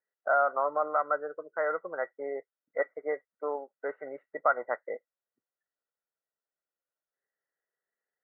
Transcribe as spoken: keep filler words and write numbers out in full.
Normal আমরা যেরকম খাই ওরকমই, নাকি এর থেকে একটু বেশি মিষ্টি পানি থাকে?